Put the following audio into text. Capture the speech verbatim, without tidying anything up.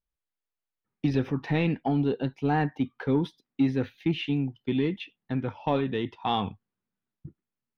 Izafourtain on the Atlantic coast is a fishing village and a holiday town.